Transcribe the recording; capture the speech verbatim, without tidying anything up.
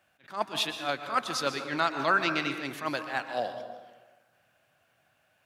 accomplish it, uh, conscious of it, you're not learning anything from it at all.